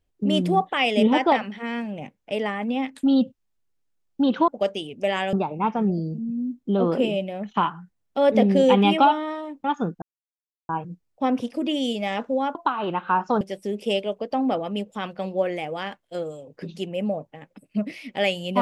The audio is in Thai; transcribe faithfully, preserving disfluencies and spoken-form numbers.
อืมมีทั่วไปเลยป้าหรือถ้าเกิดตามห้างเนี่ยไอ้ร้านเนี้ยมีมีทั่วปกติเวลาเราใหญ่น่าจะมีอืมเลโอเคยเนอะค่ะเอออืมแต่คืออันเนี้ยก็พี่ว่าน่าสนใจความคิดเขาดีนะเพราะว่าไปนะคะส่วนจะซื้อเค้กเราก็ต้องแบบว่ามีความกังวลแหละว่าเออคือกินไม่หมดอะอะไรอย่างงี้เนอะ